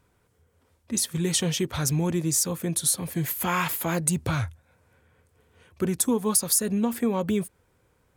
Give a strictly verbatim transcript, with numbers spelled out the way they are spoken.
This relationship has molded itself into something far, far deeper. But the two of us have said nothing while being